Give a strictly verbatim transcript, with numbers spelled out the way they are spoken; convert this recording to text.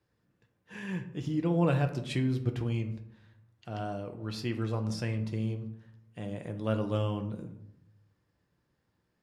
You don't want to have to choose between uh, receivers on the same team, and, and let alone